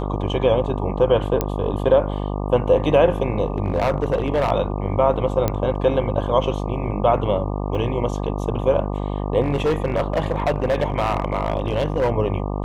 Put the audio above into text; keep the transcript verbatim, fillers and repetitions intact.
كنت بتشجع يونايتد ومتابع الف- الفرقه، فانت اكيد عارف ان ان عدى تقريبا على من بعد مثلا، خلينا نتكلم من اخر عشر سنين من بعد ما مورينيو مسك ساب الفرقه، لان شايف ان اخر حد نجح مع مع اليونايتد هو مورينيو.